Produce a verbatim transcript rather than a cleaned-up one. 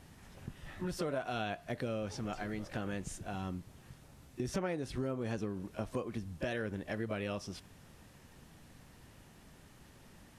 I'm going to sort of uh, echo some of Irene's comments. Um, there's somebody in this room who has a, a foot which is better than everybody else's.